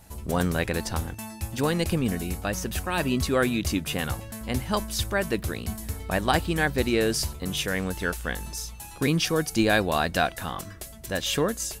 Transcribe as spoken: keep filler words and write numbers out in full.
one leg at a time. Join the community by subscribing to our YouTube channel and help spread the green by liking our videos and sharing with your friends. green shorts D I Y dot com. That's shorts